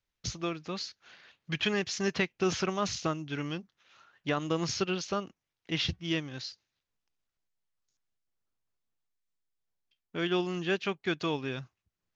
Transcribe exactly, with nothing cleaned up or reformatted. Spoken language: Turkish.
Doritos. Bütün hepsini tek de ısırmazsan dürümün, yandan ısırırsan eşit yiyemiyorsun. Öyle olunca çok kötü oluyor.